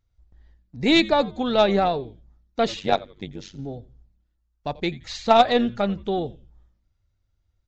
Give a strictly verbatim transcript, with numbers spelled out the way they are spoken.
Di kag kulayaw, tasyak ti Diyos mo. Papigsaen kanto,